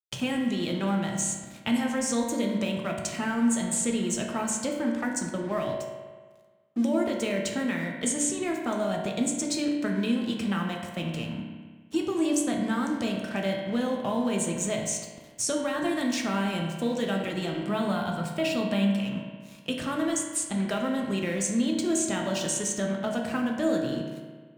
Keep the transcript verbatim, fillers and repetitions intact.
can be enormous and have resulted in bankrupt towns and cities across different parts of the world. Lord Adair Turner is a senior fellow at the Institute for New Economic Thinking. He believes that non-bank credit will always exist, so rather than try and fold it under the umbrella of official banking, economists and government leaders need to establish a system of accountability